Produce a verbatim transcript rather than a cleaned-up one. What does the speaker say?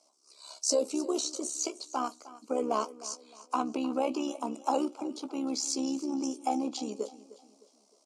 So if you wish to sit back, relax, and be ready and open to be receiving the energy that